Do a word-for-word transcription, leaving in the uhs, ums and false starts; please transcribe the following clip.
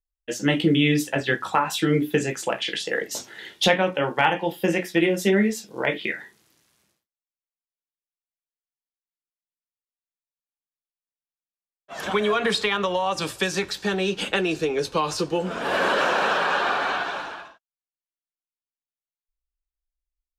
and they can be used as your classroom physics lecture series. Check out the Radical Physics video series right here. When you understand the laws of physics, Penny, anything is possible.